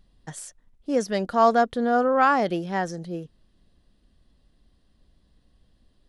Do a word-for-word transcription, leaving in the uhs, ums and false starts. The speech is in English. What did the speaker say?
Yes, he has been called up to notoriety, hasn't he?